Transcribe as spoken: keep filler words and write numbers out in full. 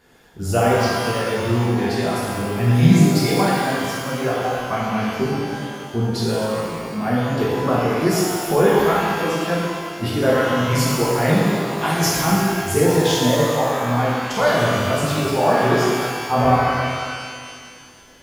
Seit der Erhöhung der Tierarztgebühren ein Riesenthema. Ich merke das immer wieder auch bei meinen Kunden. Und äh, mein Hund, der Kummer, der ist voll krankenversichert. Ich gehe da gar kein Risiko ein. Aber es kann sehr, sehr schnell auch mal teuer werden. Ich weiß nicht, wie das bei euch ist, aber